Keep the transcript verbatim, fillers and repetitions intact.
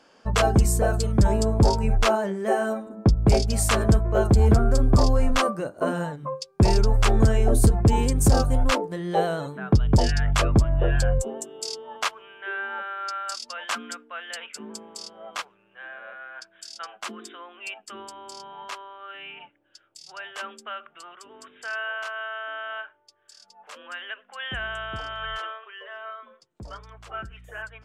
Bagay sa'kin ayaw mong ipaalam, eh di sana pakiramdam ko ay magaan. Pero kung ayaw sabihin sa'kin huwag na lang. Tama na, ayoko na. Una, palang napalayo na. Ang pusong ito'y walang pagdurusa. Kung alam ko lang, mga bagay sa'kin